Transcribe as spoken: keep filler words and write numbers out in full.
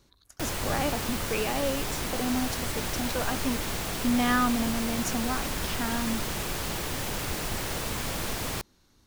It's great, I can create, but am I to the full potential? I think now I'm in a momentum where I can